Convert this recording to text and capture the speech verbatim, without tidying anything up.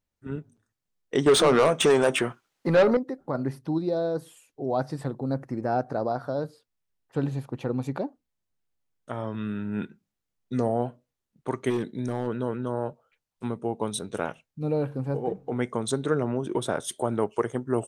Ujú. Ellos son, ¿no? Chino y Nacho. Y normalmente cuando estudias o haces alguna actividad, trabajas, ¿sueles escuchar música? Am, no, porque no, no, no, no me puedo concentrar. ¿No lo alcanzaste? O, o me concentro en la música, o sea, cuando, por ejemplo,